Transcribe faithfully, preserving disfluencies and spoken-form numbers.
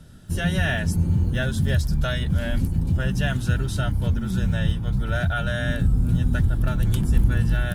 Jest. Ja już wiesz, tutaj e, powiedziałem, że ruszam po drużynę i w ogóle, ale nie, tak naprawdę nic nie powiedziałem.